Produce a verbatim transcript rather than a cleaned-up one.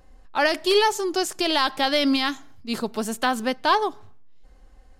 Ahora aquí el asunto es que la academia dijo, pues estás vetado.